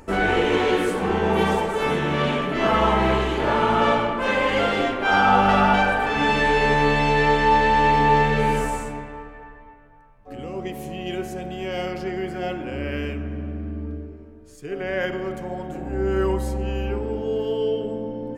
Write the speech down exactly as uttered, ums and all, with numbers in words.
Glorifie le Seigneur, Jérusalem. Célèbre ton Dieu au Sion.